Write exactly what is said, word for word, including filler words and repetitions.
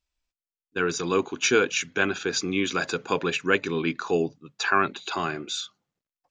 There is a local church benefice newsletter published regularly called "The Tarrant Times".